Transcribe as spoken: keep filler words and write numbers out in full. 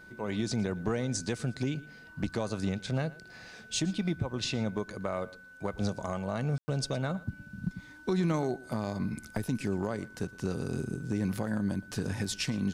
People are using their brains differently because of the internet. Shouldn't you be publishing a book about weapons of online influence by now? Well, you know, um, I think you're right that the, the environment uh, has changed